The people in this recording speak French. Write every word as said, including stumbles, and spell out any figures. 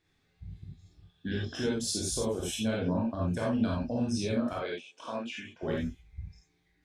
Le club se sauve finalement en terminant onzième avec trente-huit points.